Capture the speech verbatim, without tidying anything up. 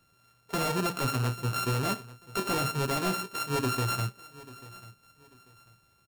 Quasi la cosa non funziona, tutte las miradas mi rechazan.